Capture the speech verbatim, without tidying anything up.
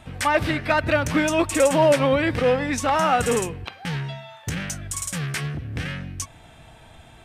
Mas fica tranquilo que eu vou no improvisado.